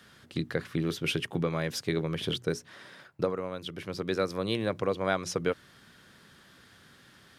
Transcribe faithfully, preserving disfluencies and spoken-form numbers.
kilka chwil usłyszeć Kubę Majewskiego, bo myślę, że to jest dobry moment, żebyśmy sobie zadzwonili, no porozmawiamy sobie